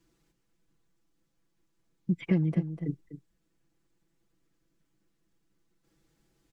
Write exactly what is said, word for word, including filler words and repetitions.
確かに、確かに。